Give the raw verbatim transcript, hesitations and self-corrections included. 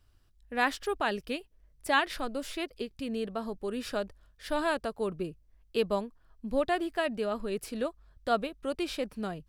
রাষ্ট্রপালকে চার সদস্যের একটি নির্বাহ পরিষদ সহায়তা করবে এবং ভোটাধিকার দেওয়া হয়েছিল তবে প্রতিষেধ নয়।